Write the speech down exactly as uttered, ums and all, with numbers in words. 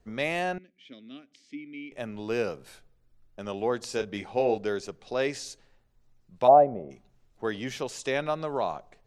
man shall not see me and live. And the Lord said, behold, there is a place by me where you shall stand on the rock.